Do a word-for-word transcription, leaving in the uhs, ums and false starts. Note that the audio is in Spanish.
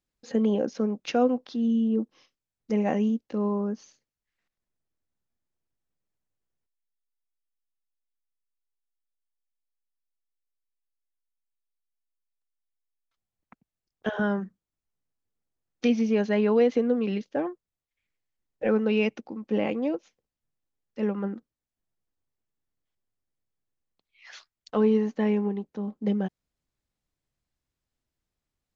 sonidos son chunky, delgaditos. Ajá. Sí, sí, sí, o sea, yo voy haciendo mi lista, pero cuando llegue tu cumpleaños, te lo mando. Oye, eso está bien bonito, demasiado.